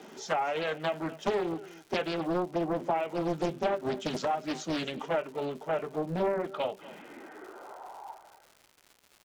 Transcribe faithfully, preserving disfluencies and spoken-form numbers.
side, and number two, that it will be revival of the dead, which is obviously an incredible, incredible miracle.